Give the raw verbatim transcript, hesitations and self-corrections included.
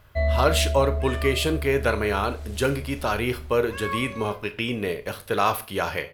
ہرش اور پُلکیشن کے درمیان جنگ کی تاریخ پر جدید محققین نے اختلاف کیا ہے۔